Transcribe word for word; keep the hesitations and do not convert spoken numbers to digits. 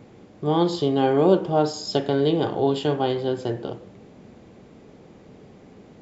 Mount Sinai Road Tuas Second Link and Ocean Financial Centre